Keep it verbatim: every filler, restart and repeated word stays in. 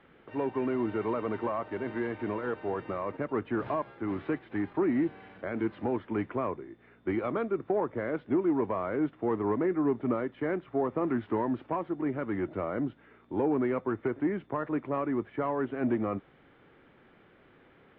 Local news at eleven o'clock at International Airport now. Temperature up to sixty-three, and it's mostly cloudy. The amended forecast, newly revised for the remainder of tonight, chance for thunderstorms, possibly heavy at times. Low in the upper fifties, partly cloudy with showers ending on...